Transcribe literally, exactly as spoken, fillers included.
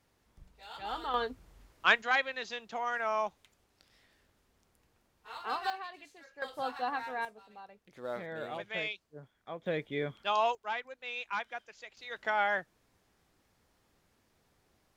Come on. I'm driving this Intorno. I don't know how to get to the strip club, so I have to ride with somebody. You can ride Here, with me. I'll take you. I'll take you. No, ride with me. I've got the sexier car.